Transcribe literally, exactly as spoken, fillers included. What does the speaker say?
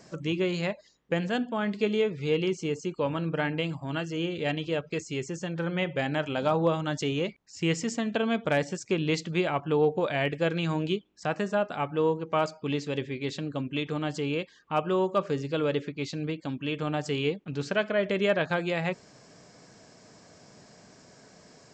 दी गई है। Pension point के लिए वीएलई सीएससी कॉमन ब्रांडिंग होना चाहिए, यानी कि आपके सीएससी सेंटर में बैनर लगा हुआ होना चाहिए। सीएससी सेंटर में प्राइसेस की लिस्ट भी आप लोगों को ऐड करनी होंगी। साथ ही साथ आप लोगों के पास पुलिस वेरिफिकेशन कंप्लीट होना चाहिए। आप लोगों का फिजिकल वेरिफिकेशन भी कंप्लीट होना चाहिए। दूसरा क्राइटेरिया रखा गया है